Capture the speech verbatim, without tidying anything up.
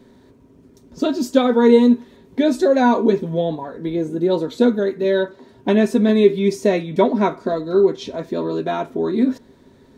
So let's just dive right in. Gonna start out with Walmart because the deals are so great there. I know so many of you say you don't have Kroger, which I feel really bad for you.